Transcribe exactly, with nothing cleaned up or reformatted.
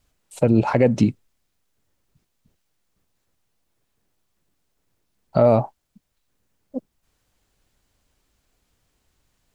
في الحاجات دي. اه.